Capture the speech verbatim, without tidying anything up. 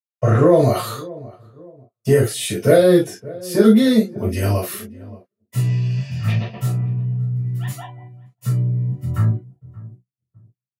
Промах. Текст читает Сергей Уделов.